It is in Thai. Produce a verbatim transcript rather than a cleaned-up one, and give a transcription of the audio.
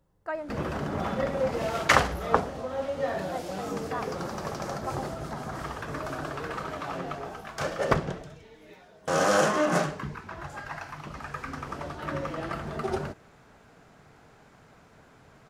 ก็ยัง